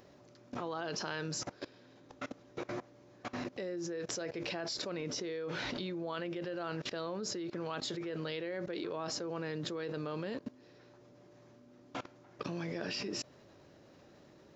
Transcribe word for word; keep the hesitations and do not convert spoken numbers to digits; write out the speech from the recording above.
a lot of times is it's like a catch twenty-two. You want to get it on film so you can watch it again later, but you also want to enjoy the moment. Oh my gosh, he's